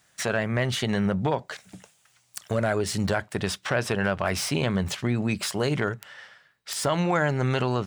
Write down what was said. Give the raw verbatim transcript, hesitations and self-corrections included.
that I mentioned in the book when I was inducted as president of I C E M, and three weeks later, somewhere in the middle of